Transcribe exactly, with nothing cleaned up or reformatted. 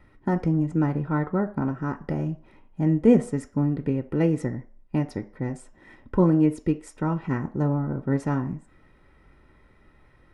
"Hunting is mighty hard work on a hot day, and this is going to be a blazer," answered Chris, pulling his big straw hat lower over his eyes.